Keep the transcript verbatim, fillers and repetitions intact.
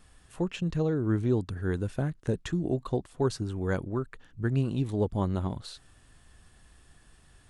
Fortune teller revealed to her the fact that two occult forces were at work bringing evil upon the house.